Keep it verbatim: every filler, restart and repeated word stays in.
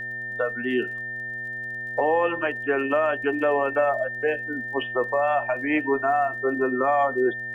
تبلیغ. Almighty Allah Jalla wala, Al-Mustafa Habibuna sallallahu alayhi wa sallam